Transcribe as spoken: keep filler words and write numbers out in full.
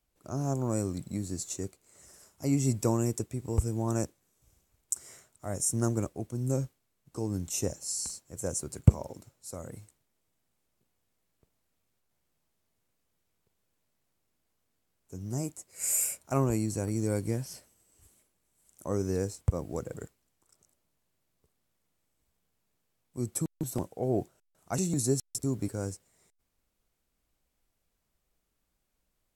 I don't really use this chick. I usually donate to people if they want it. Alright, so now I'm going to open the golden chests, if that's what they're called. Sorry. The knight? I don't really use that either, I guess. Or this, but whatever. With tombstone. Oh, I should use this too because